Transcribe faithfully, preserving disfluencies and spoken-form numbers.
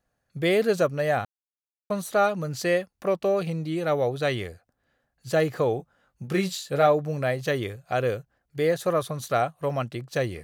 बे रोजाबनाया सरासनस्रा मोनसे प्र'ट'-हिन्दी रावाव जायो, जायखौ बृज राव बुंनाय जायो आरो बे सरासनस्रा र'मान्टिक जायो।